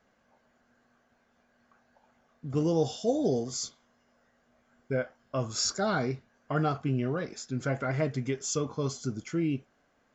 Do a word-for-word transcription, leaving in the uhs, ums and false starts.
the little holes that of sky are not being erased. In fact, I had to get so close to the tree